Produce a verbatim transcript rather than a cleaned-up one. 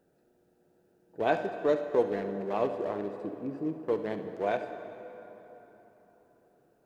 Glass Express programming allows the artist to easily program a glass